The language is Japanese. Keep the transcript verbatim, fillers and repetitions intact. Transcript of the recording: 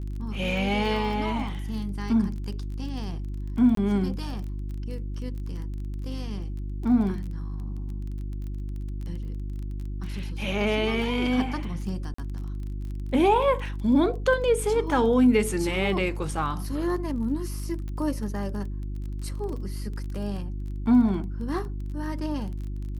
もう生理用の洗剤買ってきて、うん、それでギュッギュッってやって、うん、あのやる。あ、そうそうそう。へー。その前に買ったのもセーターだったわ。えー、本当にセーター多いんですね、れいこさん。それはね、ものすっごい素材が超薄くて、うん、ふわふわで、